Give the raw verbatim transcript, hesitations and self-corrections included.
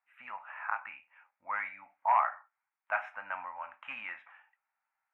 feel happy where you are. That's the number one key, is